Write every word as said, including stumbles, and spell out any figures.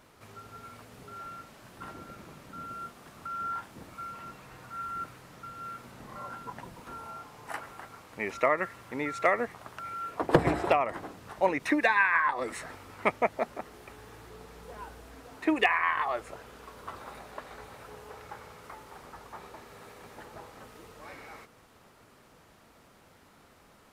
Need a starter? You need a starter? Need a starter. Only two dollars. Two dollars.